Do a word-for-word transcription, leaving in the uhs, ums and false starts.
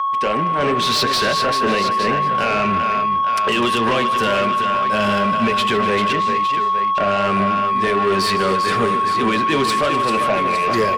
done, and it was a success, that's the main thing. Um, it was a right um, um, mixture of ages. Um, there was, you know, there was, it was, it was fun for the family. Yeah.